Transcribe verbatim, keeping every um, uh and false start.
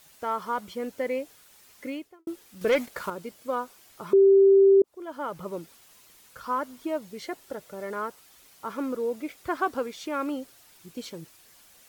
सप्ताहाभ्यन्तरे क्रीतं bread खादित्वा अहं व्याकुलः अभवम्। खाद्यविषप्रकरणात् अहं रोगिष्ठः भविष्यामि इति शङ्का।